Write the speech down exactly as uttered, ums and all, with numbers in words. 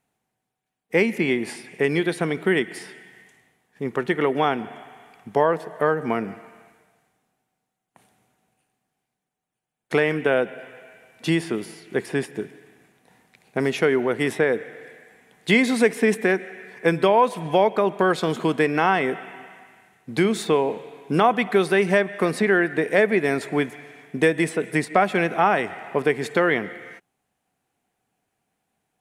Atheists and New Testament critics, in particular one, Bart Ehrman, claimed that Jesus existed. Let me show you what he said. Jesus existed, and those vocal persons who deny it do so not because they have considered the evidence with the dis- dispassionate eye of the historian,